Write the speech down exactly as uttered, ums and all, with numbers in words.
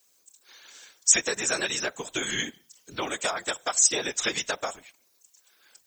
C'étaient des analyses à courte vue, dont le caractère partiel est très vite apparu.